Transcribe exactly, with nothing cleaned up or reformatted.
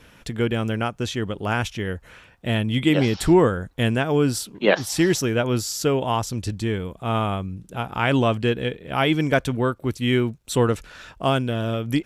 to go down there, not this year, but last year. And you gave yes. me a tour, and that was yes. seriously, that was so awesome to do. Um, I, I loved it. I even got to work with you sort of on uh, the